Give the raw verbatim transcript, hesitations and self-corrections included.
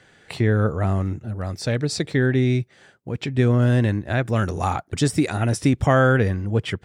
here around around cybersecurity, what you're doing, and I've learned a lot. Just the honesty part and what you're